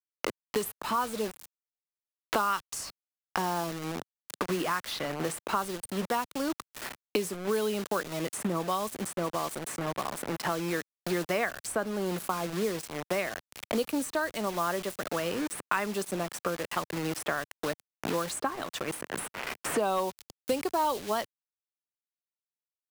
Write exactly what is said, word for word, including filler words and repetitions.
this positive thought um, reaction, this positive feedback loop is really important, and it snowballs and snowballs and snowballs until you're you're there. Suddenly in five years, you're there. And it can start in a lot of different ways. I'm just an expert at helping you start with your style choices. So think about what